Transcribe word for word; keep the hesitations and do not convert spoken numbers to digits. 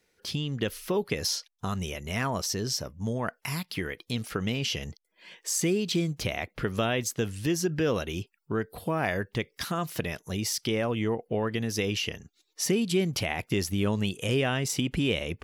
team to focus on the analysis of more accurate information, Sage Intacct provides the visibility required to confidently scale your organization. Sage Intacct is the only A I C P A